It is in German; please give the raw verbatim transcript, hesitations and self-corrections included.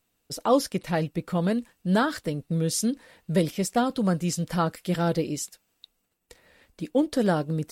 das ausgeteilt bekommen, nachdenken müssen, welches Datum an diesem Tag gerade ist. Die Unterlagen mit